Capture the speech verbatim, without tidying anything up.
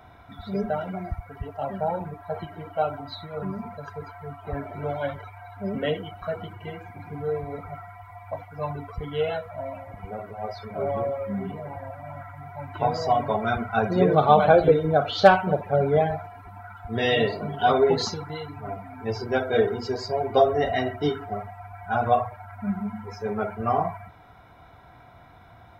Sultana, et avant ne pratiquez pas, bien sûr, une méditation spirituelle loin, mais il pratiquait, si tu veux, en faisant des prières, en l'adoration de Dieu, en pensant quand même à Dieu. Mais, ah oui, mais c'est-à-dire qu'ils se sont donné un titre avant, et c'est maintenant